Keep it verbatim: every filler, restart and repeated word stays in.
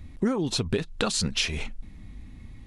Rolls a bit, doesn't she?